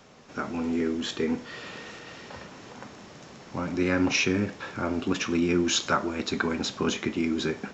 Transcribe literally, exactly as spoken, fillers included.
that one used in like the M shape and literally used that way to go in. I suppose you could use it